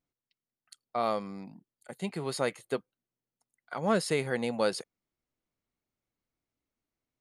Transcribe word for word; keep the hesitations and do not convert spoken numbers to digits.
Um, I think it was like the I wanna say her name was